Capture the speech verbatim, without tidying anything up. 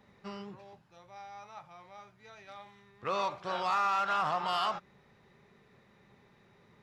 प्रोक्तवानहम